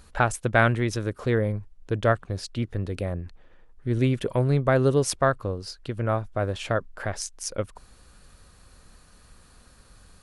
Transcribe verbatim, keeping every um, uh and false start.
Past the boundaries of the clearing, the darkness deepened again, relieved only by little sparkles given off by the sharp crests of